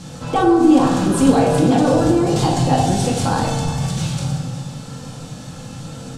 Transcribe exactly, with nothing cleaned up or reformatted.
Download the app and see why it's never ordinary at Bet three sixty-five.